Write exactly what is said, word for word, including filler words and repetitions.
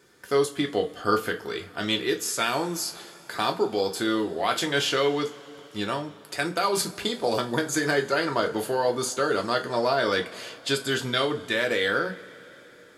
those people perfectly. I mean, it sounds comparable to watching a show with, you know, ten thousand people on Wednesday Night Dynamite before all this started. I'm not gonna lie, like, just there's no dead air.